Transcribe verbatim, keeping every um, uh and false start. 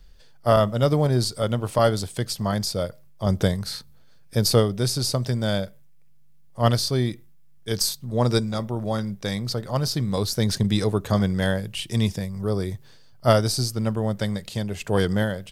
Um, another one is uh, number five is a fixed mindset on things. And so this is something that honestly, it's one of the number one things. Like honestly, most things can be overcome in marriage, anything really. Uh, this is the number one thing that can destroy a marriage.